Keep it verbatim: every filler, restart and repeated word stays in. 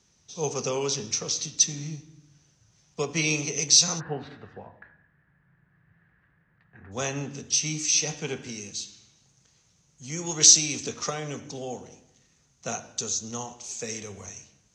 over those entrusted to you, but being examples to the flock. And when the chief shepherd appears, you will receive the crown of glory that does not fade away.